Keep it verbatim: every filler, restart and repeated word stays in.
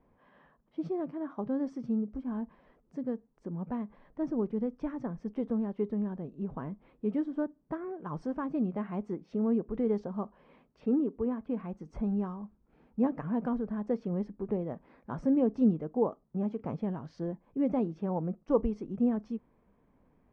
所以现在看到好多的事情，你不晓得这个怎么办。但是我觉得家长是最重要最重要的一环，也就是说，当老师发现你的孩子行为有不对的时候，请你不要替孩子撑腰，你要赶快告诉他这行为是不对的，老师没有记你的过，你要去感谢老师，因为在以前我们作弊是一定要记